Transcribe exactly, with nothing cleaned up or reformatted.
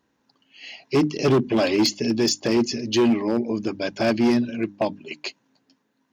It replaced the States General of the Batavian Republic.